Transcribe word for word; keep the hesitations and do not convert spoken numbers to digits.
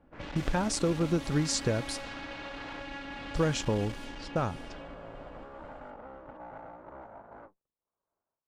He passed over the three steps. Threshold stopped.